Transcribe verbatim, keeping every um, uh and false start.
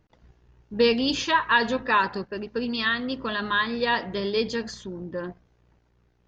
Berisha ha giocato per i primi anni con la maglia dell'Egersund.